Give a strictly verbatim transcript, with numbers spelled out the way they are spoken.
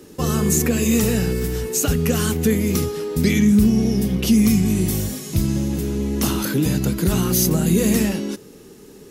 Панское, закаты, переулки, ах, лето красное.